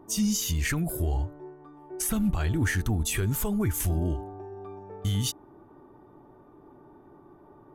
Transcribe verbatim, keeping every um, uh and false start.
惊喜生活，三百六十度全方位服务。一